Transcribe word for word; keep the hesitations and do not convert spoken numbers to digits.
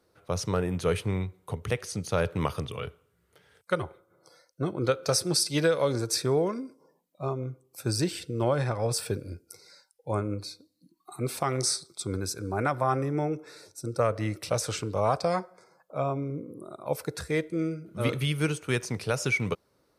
was man in solchen komplexen Zeiten machen soll. Genau. Und das muss jede Organisation ähm, für sich neu herausfinden. Und anfangs, zumindest in meiner Wahrnehmung, sind da die klassischen Berater ähm, aufgetreten. Wie, wie würdest du jetzt einen klassischen